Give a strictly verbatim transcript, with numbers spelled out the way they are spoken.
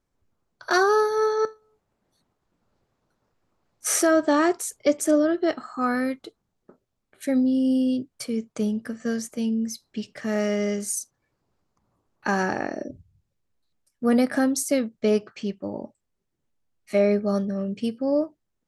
Um, so that's it's a little bit hard for me to think of those things because uh when it comes to big people, very well-known people.